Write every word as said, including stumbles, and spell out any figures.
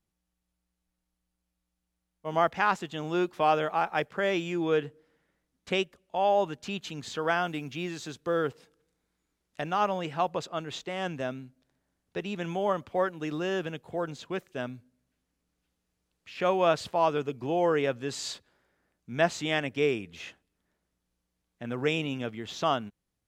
From our passage in Luke, Father, I, I pray you would take all the teachings surrounding Jesus' birth and not only help us understand them, but even more importantly, live in accordance with them. Show us, Father, the glory of this messianic age and the reigning of your Son.